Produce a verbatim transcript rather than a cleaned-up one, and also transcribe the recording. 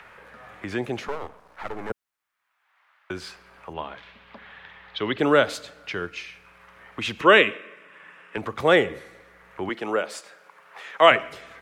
He's in control. How do we know He is alive? So we can rest, church. We should pray and proclaim, but we can rest. All right.